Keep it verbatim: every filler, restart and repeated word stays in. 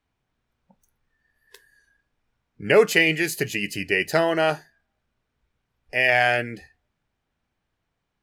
No changes to G T Daytona. And